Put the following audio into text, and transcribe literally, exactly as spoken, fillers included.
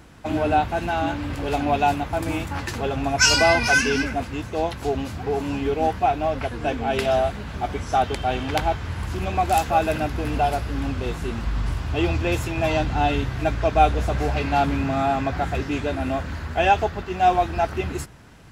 Wala ka na, walang wala na kami, walang mga trabaho, pandemic na dito, buong, buong Europa, no? That time ay uh, apektado tayong lahat. Sino mag-aakala na doon darating yung blessing? Na yung blessing na yan ay nagpabago sa buhay naming mga magkakaibigan, ano? Kaya ako po tinawag na team is